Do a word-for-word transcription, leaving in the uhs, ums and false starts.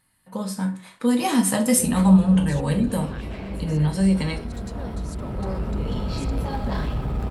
Cosa. ¿Podrías hacerte sino como un revuelto? No sé si tenés